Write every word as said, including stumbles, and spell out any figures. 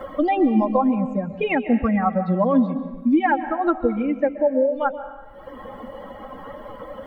Quando nenhuma ocorrência, quem acompanhava de longe via a ação da polícia como uma